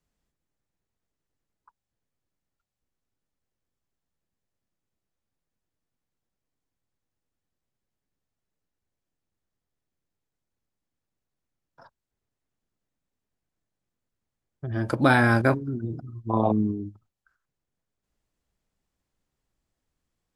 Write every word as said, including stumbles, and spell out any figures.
À, cấp ba cấp. Ồ,